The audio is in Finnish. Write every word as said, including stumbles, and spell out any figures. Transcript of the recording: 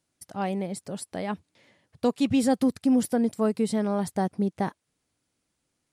aineistosta. Ja toki PISA-tutkimusta nyt voi kyseenalaistaa, että mitä,